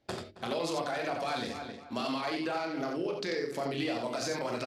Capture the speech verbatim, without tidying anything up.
Kalonzo wakaenda pale, Mama Aida na wote familia wakasema wanataka